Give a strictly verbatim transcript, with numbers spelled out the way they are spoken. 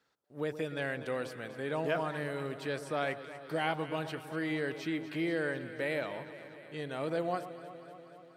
within their endorsement. They don't yep. want to just like grab a bunch of free or cheap gear and bail. You know, they want